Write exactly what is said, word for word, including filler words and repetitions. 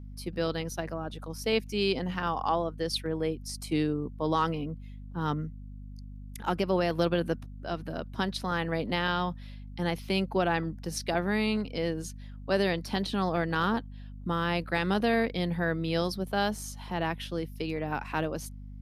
to building psychological safety and how all of this relates to belonging. Um, I'll give away a little bit of the of the punchline right now. And I think what I'm discovering is, whether intentional or not, my grandmother in her meals with us had actually figured out how to